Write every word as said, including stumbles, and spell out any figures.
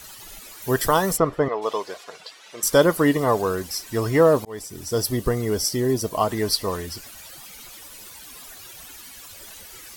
We're trying something a little different. Instead of reading our words, you'll hear our voices as we bring you a series of audio stories.